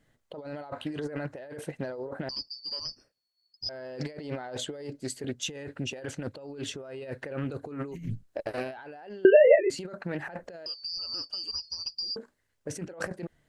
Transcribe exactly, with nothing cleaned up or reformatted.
طبعا الملعب كبير زي ما انت عارف، احنا لو رحنا آه، جري مع شوية استرتشات مش عارف نطول شوية الكلام ده كله، آه، على الأقل يعني سيبك من حتى، بس انت لو اخدت